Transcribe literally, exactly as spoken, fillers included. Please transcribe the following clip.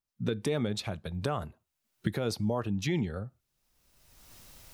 the damage had been done, because Martin Junior